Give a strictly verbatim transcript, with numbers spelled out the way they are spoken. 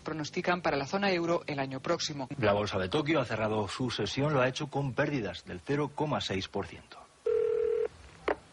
pronostican para la zona euro el año próximo. La bolsa de Tokio ha cerrado su sesión, lo ha hecho con pérdidas del cero coma seis por ciento.